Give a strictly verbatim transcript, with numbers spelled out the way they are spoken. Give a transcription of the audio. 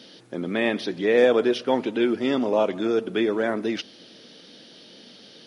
And the man said, yeah, but it's going to do him a lot of good to be around these